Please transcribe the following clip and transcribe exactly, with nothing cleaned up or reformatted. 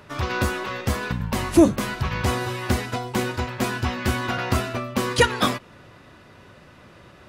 Fuh. Come on.